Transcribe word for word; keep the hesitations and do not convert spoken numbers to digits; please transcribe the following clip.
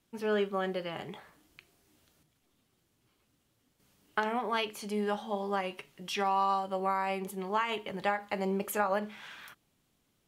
It's really blended in. I don't like to do the whole like draw the lines in the light and the dark and then mix it all in.